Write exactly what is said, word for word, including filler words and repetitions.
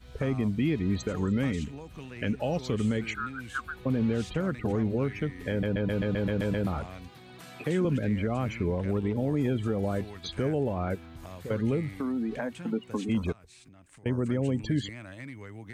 pagan um, deities that remained, and also to make sure that everyone in their territory worshipped and and and and and and not. Caleb and Joshua were the only Israelites still alive who had lived through the Exodus from Egypt. They were the only two